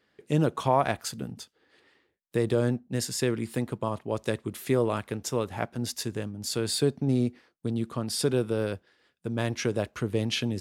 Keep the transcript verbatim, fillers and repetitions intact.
In a car accident, they don't necessarily think about what that would feel like until it happens to them. And so certainly when you consider the, the mantra that prevention is